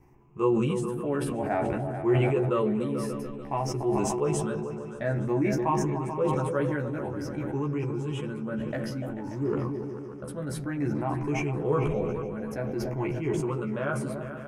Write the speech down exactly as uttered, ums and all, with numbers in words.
The least force will happen where you get the least possible displacement, and the least possible displacement is right here in the middle. This equilibrium position is when x equals zero. That's when the spring is not pushing or pulling, when it's at this point here. So when the mass is